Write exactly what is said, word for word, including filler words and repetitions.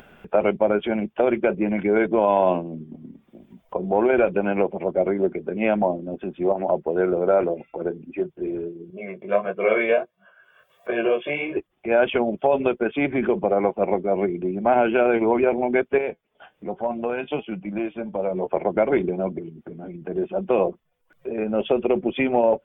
Esta reparación histórica tiene que ver con, con volver a tener los ferrocarriles que teníamos. No sé si vamos a poder lograr los cuarenta y siete mil kilómetros de vía, pero sí que haya un fondo específico para los ferrocarriles, y más allá del gobierno que esté, los fondos esos se utilicen para los ferrocarriles, ¿no? que, que nos interesa a todos. Eh, nosotros pusimos